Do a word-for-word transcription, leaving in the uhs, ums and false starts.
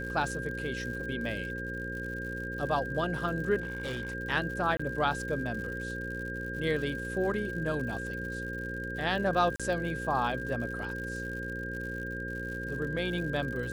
classification could be made. About one hundred eight anti-Nebraska members, nearly forty know-nothings, and about seventy-five Democrats. The remaining members